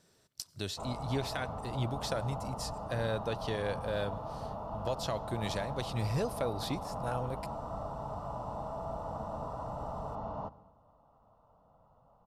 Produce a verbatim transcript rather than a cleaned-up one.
Dus hier staat, in je boek staat niet iets uh, dat je uh, wat zou kunnen zijn. Wat je nu heel veel ziet, namelijk